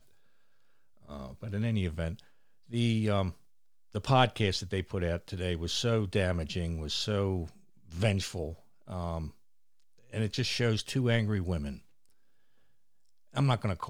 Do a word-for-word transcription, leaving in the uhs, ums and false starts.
Uh, but in any event, the um, the podcast that they put out today was so damaging, was so vengeful, um, and it just shows two angry women. I'm not going to